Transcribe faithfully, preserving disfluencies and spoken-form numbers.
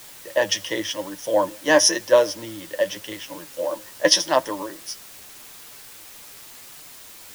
educational reform. Yes, it does need educational reform. That's just not the roots.